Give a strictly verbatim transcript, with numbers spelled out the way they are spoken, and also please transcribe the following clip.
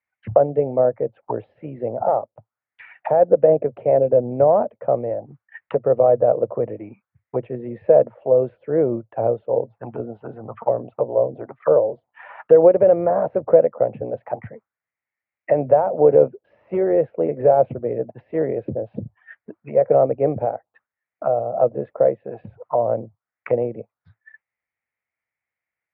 funding markets were seizing up. Had the Bank of Canada not come in to provide that liquidity, which, as you said, flows through to households and businesses in the forms of loans or deferrals, there would have been a massive credit crunch in this country. And that would have seriously exacerbated the seriousness, the economic impact uh, of this crisis on Canadians.